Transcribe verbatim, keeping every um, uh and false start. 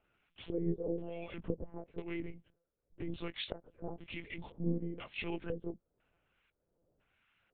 Slaves are all perpetuating things like sex trafficking, including of children.